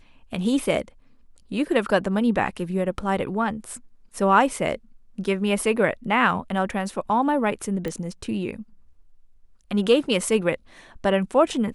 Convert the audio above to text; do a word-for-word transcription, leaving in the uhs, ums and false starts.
And he said, "You could have got the money back if you had applied at once." So I said, "Give me a cigarette now, and I'll transfer all my rights in the business to you." And he gave me a cigarette, but unfortunately